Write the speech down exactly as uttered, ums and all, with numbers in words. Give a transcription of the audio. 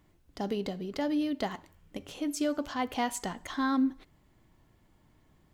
w w w dot the kids yoga podcast dot com.